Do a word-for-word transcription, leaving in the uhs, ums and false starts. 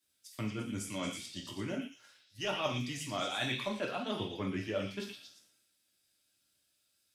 von Bündnis neunzig Die Grünen. Wir haben diesmal eine komplett andere Runde hier am Tisch.